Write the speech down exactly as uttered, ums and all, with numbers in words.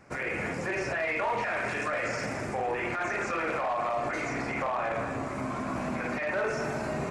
Is this a non-championship race for the Classic Saloon Car Club three sixty-five contenders?